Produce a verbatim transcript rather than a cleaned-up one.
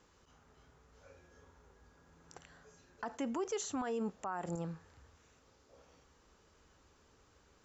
а ты будешь моим парнем